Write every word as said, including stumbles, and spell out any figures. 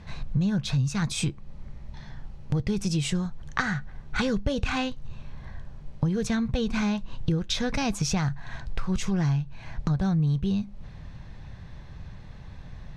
没有沉下去。我对自己说啊，还有备胎。我又将备胎由车盖子下拖出来，跑到泥边。